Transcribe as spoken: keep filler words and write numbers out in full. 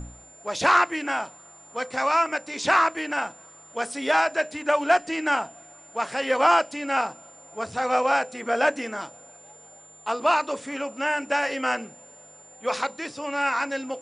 وشعبنا وكرامة شعبنا وسيادة دولتنا وخيراتنا وثروات بلدنا. البعض في لبنان دائما يحدثنا عن المقاومة